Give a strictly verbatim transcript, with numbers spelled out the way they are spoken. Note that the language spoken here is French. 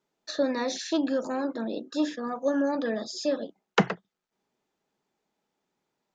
Personnages figurant dans les différents romans de la série.